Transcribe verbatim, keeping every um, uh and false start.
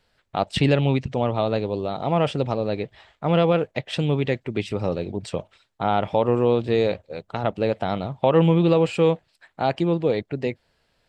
আর thriller মুভিতে তোমার ভালো লাগে বললা, আমার আসলে ভালো লাগে। আমার আবার অ্যাকশন মুভিটা একটু বেশি ভালো লাগে, বুঝছো। আর হররও যে আহ, খারাপ লাগে তা না, হরর মুভিগুলো অবশ্য আহ, কি বলবো, একটু